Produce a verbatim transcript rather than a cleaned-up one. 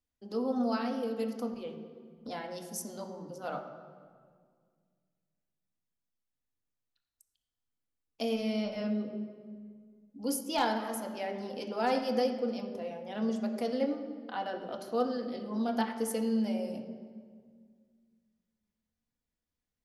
عندهم وعي غير طبيعي يعني في سنهم بصراحة. آم، بصي على حسب يعني الوعي ده يكون امتى. يعني انا مش بتكلم على الاطفال اللي هم تحت سن